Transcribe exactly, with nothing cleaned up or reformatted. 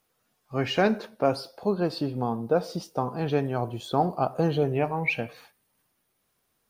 Rushent passe progressivement d'assistant ingénieur du son à ingénieur en chef.